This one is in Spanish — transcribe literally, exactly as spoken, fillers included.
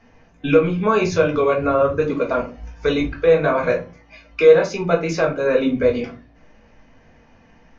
Lo mismo hizo el gobernador de Yucatán, Felipe Navarrete, que era simpatizante del Imperio.